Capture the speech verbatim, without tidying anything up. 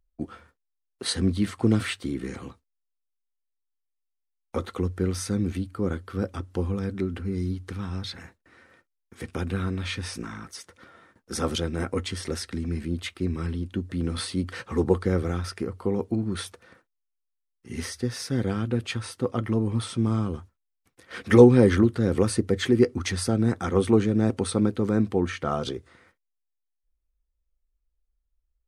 jsem dívku navštívil. Odklopil jsem víko rakve a pohlédl do její tváře. Vypadá na šestnáct. Zavřené oči s lesklými víčky, malý tupý nosík, hluboké vrásky okolo úst. Jistě se ráda často a dlouho smála. Dlouhé žluté vlasy pečlivě učesané a rozložené po sametovém polštáři.